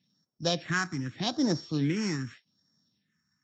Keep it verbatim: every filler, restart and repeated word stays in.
That's happiness. Happiness for me is